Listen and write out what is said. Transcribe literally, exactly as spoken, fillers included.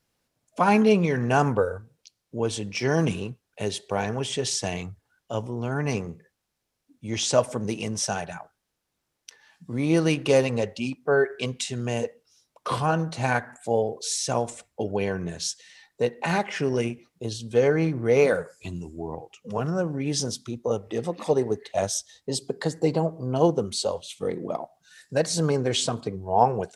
Finding your number was a journey, as Brian was just saying, of learning yourself from the inside out. Really getting a deeper, intimate, contactful self-awareness that actually is very rare in the world. One of the reasons people have difficulty with tests is because they don't know themselves very well. That doesn't mean there's something wrong with